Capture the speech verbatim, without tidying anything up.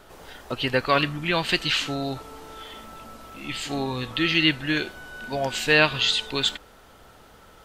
Ok, d'accord, les bleus en fait il faut il faut deux gilets bleus pour en faire, je suppose.